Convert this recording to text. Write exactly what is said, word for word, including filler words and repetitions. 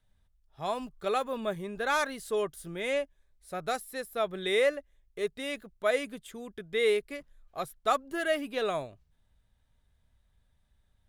हम क्लब महिंद्रा रिसॉर्ट्समे सदस्यसभ लेल एतेक पैघ छूट देखि स्तब्ध रहि गेलहुँ।